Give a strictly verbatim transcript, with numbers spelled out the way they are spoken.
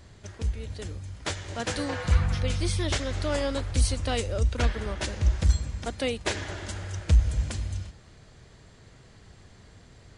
kompjuteru. Pa tu pritisneš na to i onda ti se taj program otvara. Pa to je i to.